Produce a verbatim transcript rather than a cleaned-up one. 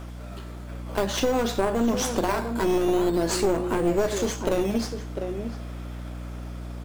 Això es va demostrar amb la nominació a diversos premis